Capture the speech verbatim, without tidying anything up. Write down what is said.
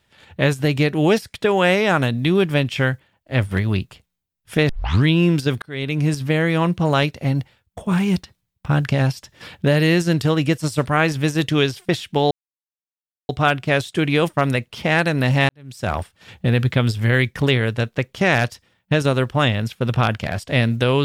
as they get whisked away on a new adventure every week. Fish dreams of creating his very own polite and quiet podcast. That is, until he gets a surprise visit to his Fishbowl podcast studio from the Cat in the Hat himself. And it becomes very clear that the cat has other plans for the podcast, and those